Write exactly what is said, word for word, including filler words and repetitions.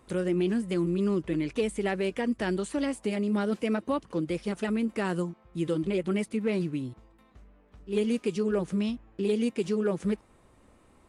Dentro de menos de un minuto en el que se la ve cantando sola este animado tema pop con deje aflamencado, y Don't Need Honesty Baby. Lily que you love me, Lily que you love me.